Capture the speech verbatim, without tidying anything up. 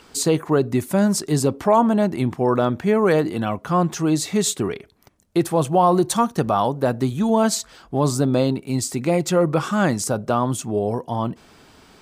Sacred defense is a prominent, important period in our country's history. It was widely talked about that the U S was the main instigator behind Saddam's war on